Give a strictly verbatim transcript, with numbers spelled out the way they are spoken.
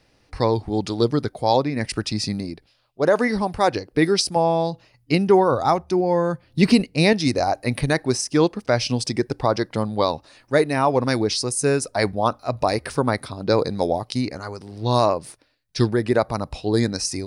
pro who will deliver the quality and expertise you need. Whatever your home project, big or small, indoor or outdoor, you can Angie that and connect with skilled professionals to get the project done well. Right now, one of my wish lists is I want a bike for my condo in Milwaukee, and I would love to rig it up on a pulley in the ceiling